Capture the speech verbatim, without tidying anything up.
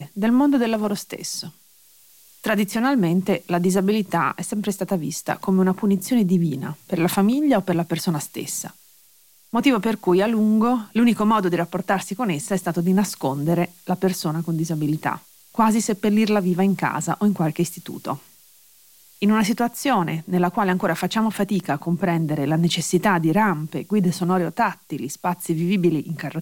del mondo del lavoro stesso. Tradizionalmente la disabilità è sempre stata vista come una punizione divina per la famiglia o per la persona stessa, motivo per cui a lungo l'unico modo di rapportarsi con essa è stato di nascondere la persona con disabilità, quasi seppellirla viva in casa o in qualche istituto. In una situazione nella quale ancora facciamo fatica a comprendere la necessità di rampe, guide sonore o tattili, spazi vivibili in carrozzeria,